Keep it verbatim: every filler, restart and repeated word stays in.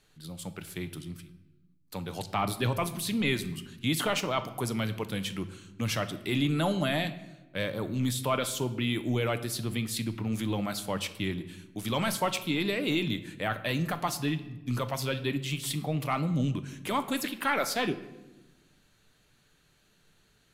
Eles não são perfeitos, enfim. São derrotados, derrotados por si mesmos. E isso que eu acho a coisa mais importante do, do Uncharted. Ele não é, é uma história sobre o herói ter sido vencido por um vilão mais forte que ele. O vilão mais forte que ele é ele. É a, é a incapacidade, incapacidade dele de se encontrar no mundo. Que é uma coisa que, cara, sério...